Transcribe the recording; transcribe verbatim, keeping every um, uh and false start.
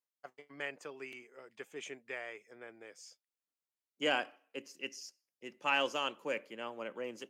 having a mentally uh, deficient day, and then this. Yeah, it's it's it piles on quick. You know, when it rains, it